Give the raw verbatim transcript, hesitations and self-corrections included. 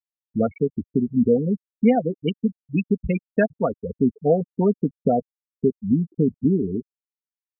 Russia to citizens only? Yeah, they, they could, we could take steps like that. There's all sorts of stuff that we could do